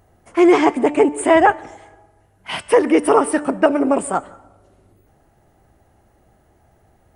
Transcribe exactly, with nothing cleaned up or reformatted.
انا هكذا كنتسارى حتى لقيت راسي قدام المرصه.